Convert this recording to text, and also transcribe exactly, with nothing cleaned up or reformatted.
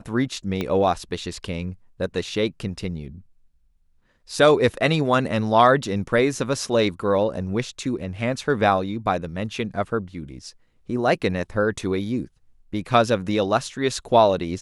reached me, O auspicious king," that the sheikh continued. "So if anyone enlarge in praise of a slave girl and wish to enhance her value by the mention of her beauties, he likeneth her to a youth, because of the illustrious qualities